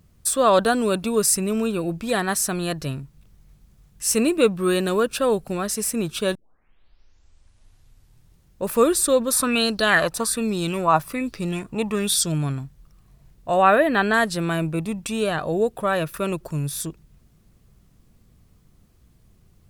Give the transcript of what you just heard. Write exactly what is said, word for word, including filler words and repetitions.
So a ɔda no adi wɔ sini mu yɛ obi a n'asɛm yɛ den. Sini bebree na watwa wɔ Kumasi sini twa. Oforisuo bosome da a ɛtɔ so mmienu wɔ afempinu ne dunsun mu no. Ɔware Nana Agyeman Bedudue a ɔwɔ kura yɛfrɛ no Kunsu.